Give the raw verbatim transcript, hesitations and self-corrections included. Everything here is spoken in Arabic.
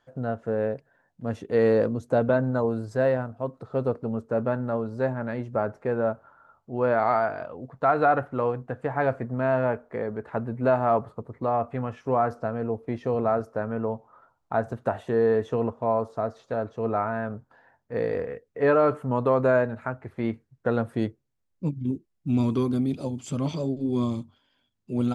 احنا في مش... آه، مستقبلنا، وازاي هنحط خطط لمستقبلنا، وازاي هنعيش بعد كده. وع... وكنت عايز اعرف لو انت في حاجة في دماغك آه، بتحدد لها او بتخطط لها، في مشروع عايز تعمله، في شغل عايز تعمله، عايز تفتح ش... شغل خاص، عايز تشتغل شغل عام. آه، ايه رأيك في الموضوع ده؟ يعني نحكي فيه، نتكلم فيه. موضوع جميل أوي بصراحة و...